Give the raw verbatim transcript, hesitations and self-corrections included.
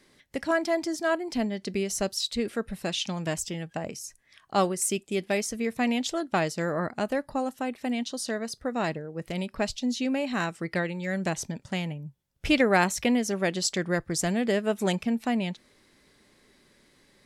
The content is not intended to be a substitute for professional investing advice. Always seek the advice of your financial advisor or other qualified financial service provider with any questions you may have regarding your investment planning. Peter Raskin is a registered representative of Lincoln Financial.